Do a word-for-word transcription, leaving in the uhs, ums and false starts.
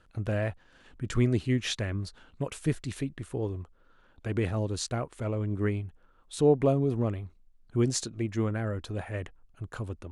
and there, between the huge stems, not fifty feet before them, they beheld a stout fellow in green, sore blown with running, who instantly drew an arrow to the head and covered them.